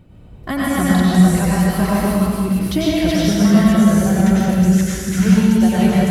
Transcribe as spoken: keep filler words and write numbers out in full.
And sometimes Jacob reminds us of our dreams that make us